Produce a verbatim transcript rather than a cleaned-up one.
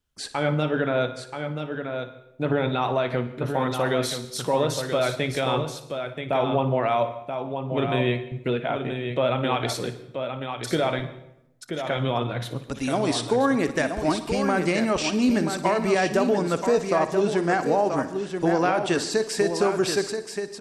I'm never gonna, I'm never gonna, never gonna not like a performance where I go scoreless, but I think, um, but I think that um, one more out, that one more would have made me really happy. But I mean, obviously, but I mean, obviously, it's good outing. It's good. Kind of move on to the next one. But the only scoring at that point came on Daniel Schneeman's R B I double in the fifth off loser Matt Waldron, who allowed just six hits over six.